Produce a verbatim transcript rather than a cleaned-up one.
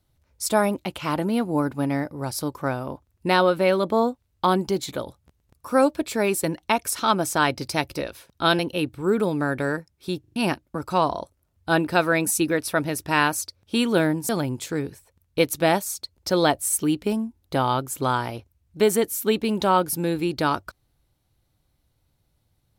starring Academy Award winner Russell Crowe. Now available on digital. Crowe portrays an ex-homicide detective owning a brutal murder he can't recall. Uncovering secrets from his past, he learns the chilling truth. It's best to let sleeping dogs lie. Visit sleeping dogs movie dot com.